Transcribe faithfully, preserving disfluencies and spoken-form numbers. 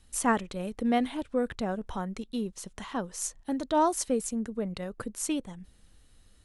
Saturday the men had worked out upon the eaves of the house, and the dolls facing the window could see them.